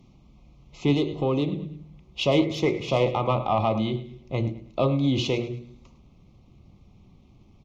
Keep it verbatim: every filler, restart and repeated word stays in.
Philip Hoalim, Syed Sheikh Syed Ahmad Al-Hadi, and Ng Yi Sheng.